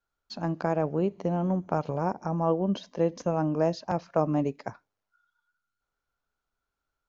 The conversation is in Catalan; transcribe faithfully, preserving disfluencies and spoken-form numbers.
encara avui tenen un parlar amb alguns trets de l'anglès afroamericà.